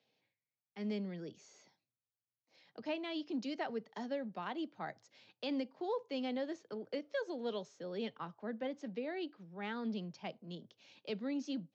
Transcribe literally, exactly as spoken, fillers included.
and then release. Okay, now you can do that with other body parts. And the cool thing, I know this, it feels a little silly and awkward, but it's a very grounding technique. It brings you